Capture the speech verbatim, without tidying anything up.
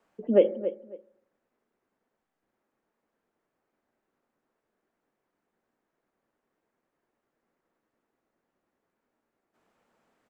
Wait, wait, wait.